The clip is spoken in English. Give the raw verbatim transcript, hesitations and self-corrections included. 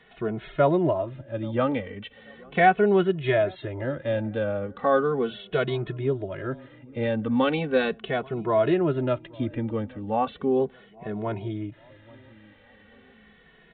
Catherine fell in love at a young age. Catherine was a jazz singer, and uh, Carter was studying to be a lawyer, and the money that Catherine brought in was enough to keep him going through law school, and when he